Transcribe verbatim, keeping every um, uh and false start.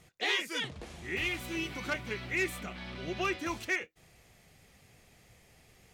エース エーエスイー と書いてエースだ。覚えておけ。